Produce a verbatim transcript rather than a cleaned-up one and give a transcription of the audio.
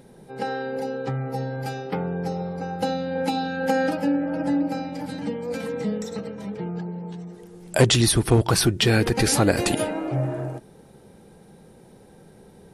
أجلس فوق سجادة صلاتي